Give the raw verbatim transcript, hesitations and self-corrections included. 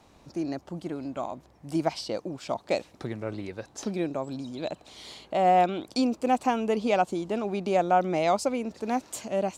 inne på grund av diverse orsaker. På grund av livet. På grund av livet. Eh, internet händer hela tiden och vi delar med oss av internet rätt